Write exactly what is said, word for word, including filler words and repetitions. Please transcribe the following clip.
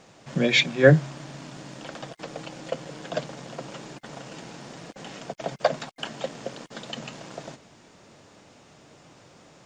information here.